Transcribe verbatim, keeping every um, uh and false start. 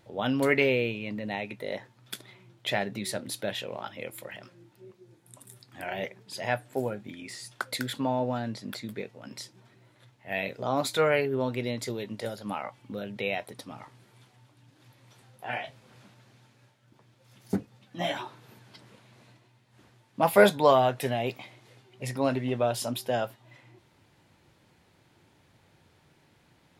One more day, and then I get to try to do something special on here for him. Alright, so I have four of these. Two small ones and two big ones. Alright, long story, we won't get into it until tomorrow. Well, the day after tomorrow. Alright. Now, my first blog tonight is going to be about some stuff